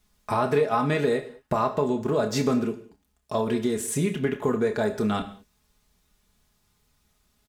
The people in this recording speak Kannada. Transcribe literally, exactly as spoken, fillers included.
ಆದರೆ ಆಮೇಲೆ ಪಾಪ ಒಬ್ರು ಅಜ್ಜಿ ಬಂದ್ರು. ಅವರಿಗೆ ಸೀಟ್ ಬಿಟ್ಕೊಡ್ಬೇಕಾಯ್ತು ನಾನು.